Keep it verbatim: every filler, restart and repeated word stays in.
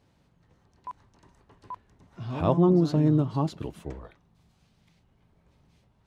How long was I in the hospital for?